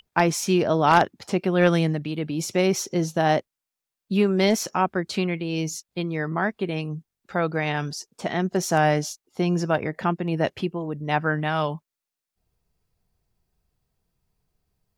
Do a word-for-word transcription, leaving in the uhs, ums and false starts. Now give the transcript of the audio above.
I see a lot, particularly in the B two B space, is that you miss opportunities in your marketing programs to emphasize things about your company that people would never know.